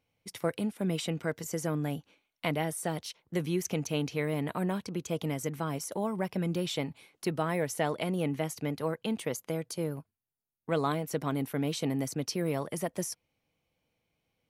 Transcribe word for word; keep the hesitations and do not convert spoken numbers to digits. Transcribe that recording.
used for information purposes only, and as such, the views contained herein are not to be taken as advice or recommendation to buy or sell any investment or interest thereto. Reliance upon information in this material is at the